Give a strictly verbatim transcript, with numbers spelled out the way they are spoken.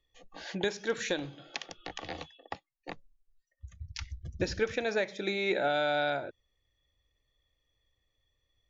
Description. Description is actually uh,